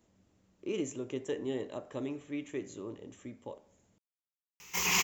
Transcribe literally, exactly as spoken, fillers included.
it is located near an upcoming free trade zone and free port